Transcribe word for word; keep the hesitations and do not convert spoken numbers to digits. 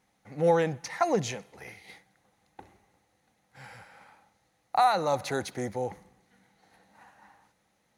more intelligently. I love church people.